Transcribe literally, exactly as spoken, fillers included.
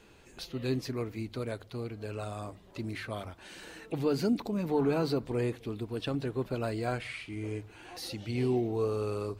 studenților viitori actori de la Timișoara. Văzând cum evoluează proiectul, după ce am trecut pe la Iași, Sibiu,